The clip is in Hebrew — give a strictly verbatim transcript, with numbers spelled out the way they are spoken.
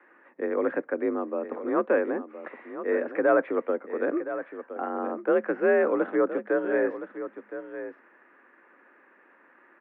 הולכת קדימה בתוכניות האלה, אז כדאי להקשיב לפרק הקודם. הפרק הזה הולך להיות יותר